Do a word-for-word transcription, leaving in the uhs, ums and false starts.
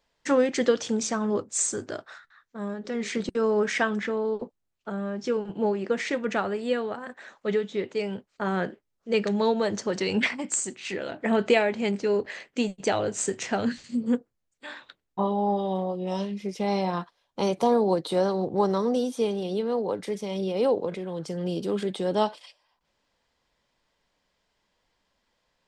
是我一直都挺想裸辞的，嗯，但是就上周，呃，就某一个睡不着的夜晚，我就决定，呃，那个 moment 我就应该辞职了，然后第二天就递交了辞呈。哦，原来是这样。哎，但是我觉得我我能理解你，因为我之前也有过这种经历，就是觉得